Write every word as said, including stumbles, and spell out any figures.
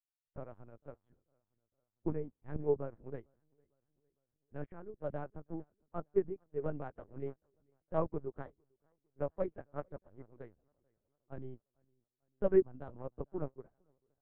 तर हन सक्छु। कुनै ह्याङओभर हुँदैन। नशालु पदार्थको अत्यधिक सेवनबाट हुने टाउको दुखाइ र पैसा खर्च पनि हुँदैन। अनि सबैभन्दा महत्त्वपूर्ण कुरा